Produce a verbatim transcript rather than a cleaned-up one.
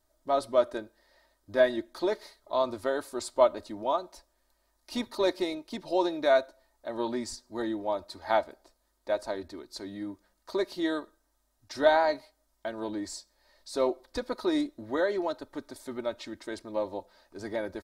mouse button, then you click on the very first spot that you want, keep clicking, keep holding that, and release where you want to have it. That's how you do it. So you click here, drag, and release. So typically where you want to put the Fibonacci retracement level is again a different